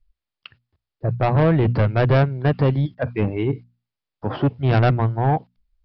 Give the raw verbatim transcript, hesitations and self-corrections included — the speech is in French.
La parole est à Madame Nathalie Appéré, pour soutenir l'amendement